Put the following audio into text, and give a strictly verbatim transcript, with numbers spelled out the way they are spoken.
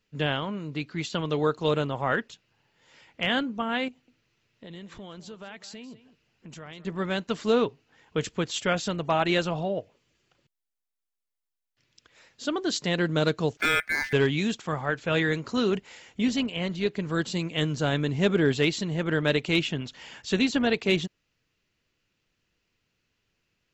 down and decrease some of the workload on the heart, and by an influenza vaccine and trying to prevent the flu, which puts stress on the body as a whole. Some of the standard medical therapies that are used for heart failure include using angioconverting enzyme inhibitors, A C E inhibitor medications. So these are medications